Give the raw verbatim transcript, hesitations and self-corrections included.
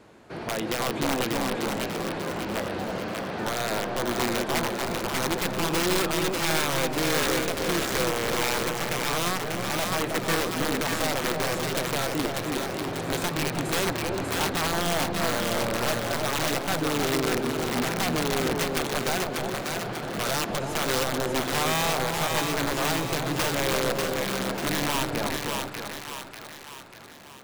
Ouais, il est rapide, il est rapide. Voilà, pas besoin de l'attendre. On a vu quatre point deux, un point deux plus, et cetera. Un appareil photo universal avec la thérapie, le cinq mégapixels. Apparemment, apparemment, il n'y a pas de, il n'y a pas de frontal. Voilà, processeur de M S trois, cinquante giga de RAM, quatre giga de mémoire interne.